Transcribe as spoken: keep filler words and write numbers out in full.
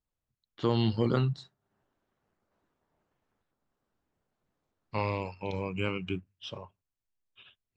توم هولاند. اه هو جامد جدا بصراحة.